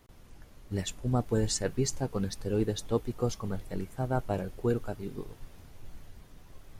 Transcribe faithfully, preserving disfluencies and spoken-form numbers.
La espuma puede ser vista con esteroides tópicos comercializada para el cuero cabelludo.